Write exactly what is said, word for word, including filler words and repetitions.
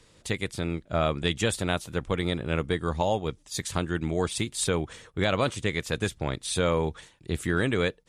tickets, and uh, they just announced that they're putting it in a bigger hall with six hundred more seats. So we got a bunch of tickets at this point. So if you're into it,